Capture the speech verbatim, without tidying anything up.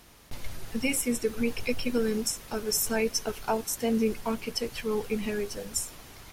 This is the Greek equivalent of a Site of Outstanding Architectural Inheritance.